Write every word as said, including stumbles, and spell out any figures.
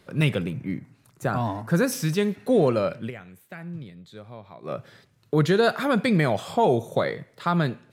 那个领域这样、哦、可是时间过了两三年之后好了，我觉得他们并没有后悔他们